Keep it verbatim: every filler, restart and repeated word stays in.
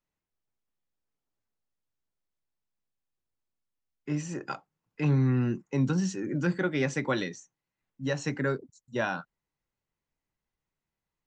Es, ah, em, entonces, entonces creo que ya sé cuál es. Ya sé, creo, ya.